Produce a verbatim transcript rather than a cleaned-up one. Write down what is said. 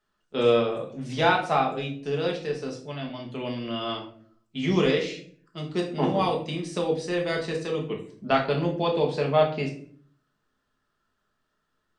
uh, viața îi târăște, să spunem, într-un uh, iureș, încât nu uh-huh. au timp să observe aceste lucruri. Dacă nu pot observa chestii